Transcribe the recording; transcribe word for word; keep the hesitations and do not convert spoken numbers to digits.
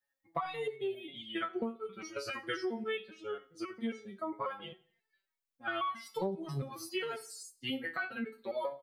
компаниями и работают уже зарубежные, эти же зарубежные компании. Что можно вот сделать с теми кадрами, кто